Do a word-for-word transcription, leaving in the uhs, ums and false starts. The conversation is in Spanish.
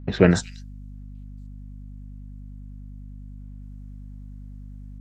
Me suena.